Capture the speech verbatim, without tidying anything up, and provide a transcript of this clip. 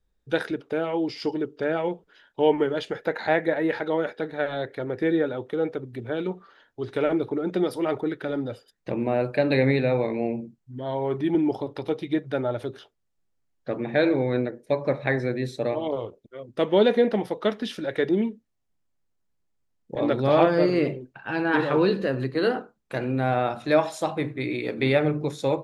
الدخل بتاعه والشغل بتاعه. هو ما يبقاش محتاج حاجه، اي حاجه هو يحتاجها كماتيريال او كده انت بتجيبها له، والكلام ده كله انت المسؤول عن كل الكلام ده. طب ما الكلام ده جميل أوي عموما. ما هو دي من مخططاتي جدا على فكره. طب ما حلو إنك تفكر في حاجة زي دي الصراحة. اه. طب بقول لك إيه، انت ما فكرتش في الاكاديمي انك تحضر والله أنا دكتور او حاولت كده؟ قبل كده، كان في لي واحد صاحبي بي... بيعمل كورسات